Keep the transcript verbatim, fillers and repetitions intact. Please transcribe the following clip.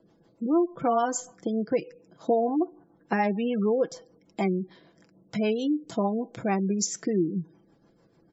Blue Cross Thinkwick Home, Ivy Road, and Pei Tong Primary School.